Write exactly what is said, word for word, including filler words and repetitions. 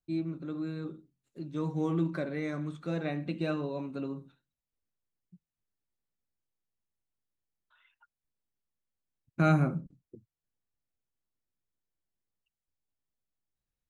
कि मतलब जो होल्ड कर रहे हैं हम उसका रेंट क्या होगा मतलब। हाँ हाँ।